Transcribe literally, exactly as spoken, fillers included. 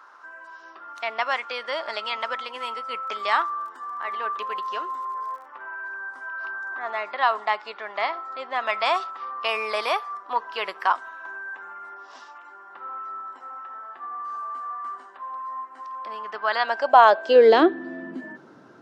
എണ്ണ പുരട്ടിയത് അല്ലെങ്കിൽ എണ്ണ പുരട്ടില്ലെങ്കിൽ നിങ്ങൾക്ക് കിട്ടില്ല, അടിയിൽ ഒട്ടി പിടിക്കും. നന്നായിട്ട് റൗണ്ട് ആക്കിയിട്ടുണ്ട്. ഇത് നമ്മുടെ എള്ളില് മുക്കിയെടുക്കാം. ഇതുപോലെ നമുക്ക് ബാക്കിയുള്ള